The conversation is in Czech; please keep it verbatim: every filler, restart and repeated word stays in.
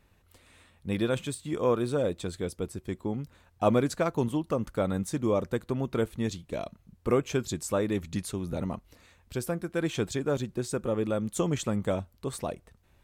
Nejde naštěstí o ryze české specifikum. Americká konzultantka Nancy Duarte k tomu trefně říká: proč šetřit slidy, vždyť jsou zdarma. Přestaňte tedy šetřit a říďte se pravidlem, co myšlenka, to slide.